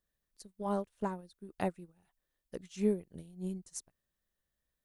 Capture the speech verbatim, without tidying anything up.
of wild flowers grew everywhere, luxuriantly in the interspace.